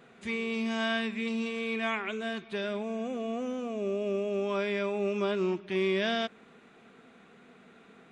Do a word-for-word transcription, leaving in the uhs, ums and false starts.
في هذه لعنة ويوم القيامة